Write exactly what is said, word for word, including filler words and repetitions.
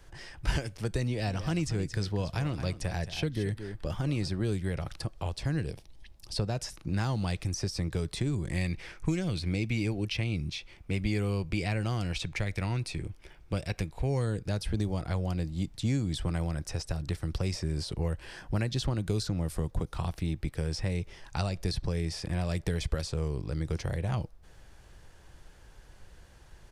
but but then you add yeah, honey to it because well I don't I like don't to like add to sugar, add sugar, but honey is a really great alternative. So that's now my consistent go-to, and who knows, maybe it will change, maybe it'll be added on or subtracted onto, but at the core, that's really what I want to use when I want to test out different places, or when I just want to go somewhere for a quick coffee because hey, I like this place and I like their espresso, let me go try it out.